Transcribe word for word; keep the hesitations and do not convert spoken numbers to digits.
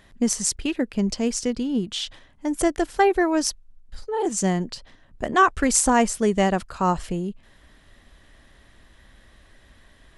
Missus Peterkin tasted each, and said the flavor was pleasant, but not precisely that of coffee.